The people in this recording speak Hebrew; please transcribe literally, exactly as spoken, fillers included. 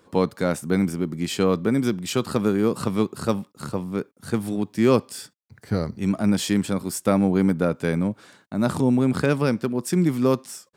בפודקאסט, בין אם זה בפגישות, בין אם זה פגישות חבריות, חבר, חבר, חבר, חברותיות, כן. עם אנשים שאנחנו סתם אומרים את דעתנו, אנחנו אומרים, חבר'ה, אם אתם רוצים לבלוט